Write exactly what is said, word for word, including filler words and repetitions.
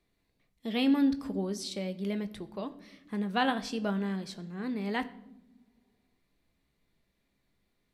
ריימונד קרוז, שגילם את טוקו, הנבל הראשי בעונה הראשונה, נאלץ